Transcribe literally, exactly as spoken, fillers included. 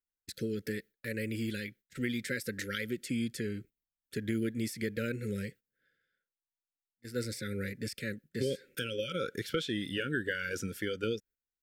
he's cool with it. And then he like really tries to drive it to you to to do what needs to get done. I'm like, this doesn't sound right. This can't. This. Well, and a lot of, especially younger guys in the field, they'll